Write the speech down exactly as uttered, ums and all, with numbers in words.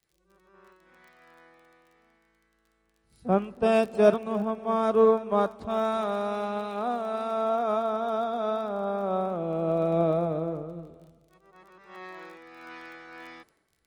संत चरण हमारो माथा